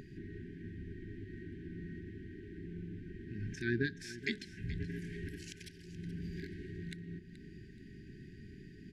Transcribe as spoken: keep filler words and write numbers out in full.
So that's it.